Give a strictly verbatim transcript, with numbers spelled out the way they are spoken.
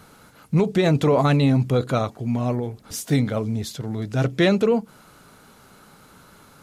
Nu pentru a ne împăca cu malul stâng al nistrului, dar pentru